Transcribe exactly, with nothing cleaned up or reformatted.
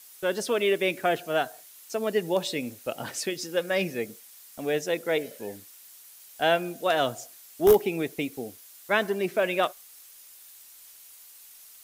So I just want you to be encouraged by that. Someone did washing for us, which is amazing. And we're so grateful. Um, what else? Walking with people. Randomly phoning up